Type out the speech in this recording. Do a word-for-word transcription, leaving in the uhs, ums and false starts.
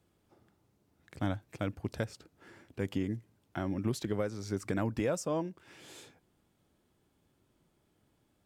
Kleiner, kleiner Protest dagegen. Ähm, und lustigerweise ist es jetzt genau der Song,